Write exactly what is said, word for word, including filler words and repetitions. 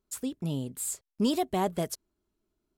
sleep needs. Need a bed that's